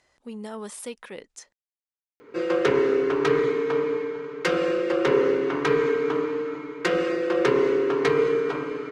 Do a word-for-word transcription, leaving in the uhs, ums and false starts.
We know a secret.